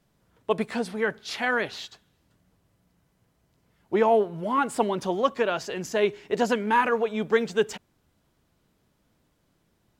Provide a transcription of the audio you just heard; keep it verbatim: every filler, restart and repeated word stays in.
but because we are cherished. We all want someone to look at us and say, it doesn't matter what you bring to the table.